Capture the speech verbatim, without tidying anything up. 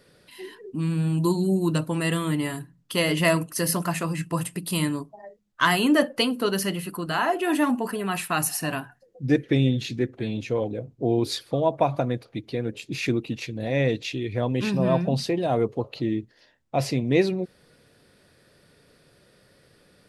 Um Lulu da Pomerânia, que é, já, é, um- que são cachorros de porte pequeno, ainda tem toda essa dificuldade ou já é um pouquinho mais fácil, será? Depende, depende. Olha, ou se for um apartamento pequeno, ti- estilo kitnet, realmente não é Uhum. aconselhável, porque, assim, mesmo